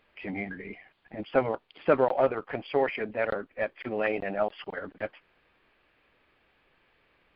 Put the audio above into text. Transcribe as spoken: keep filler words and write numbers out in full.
community, and several several other consortia that are at Tulane and elsewhere. But that's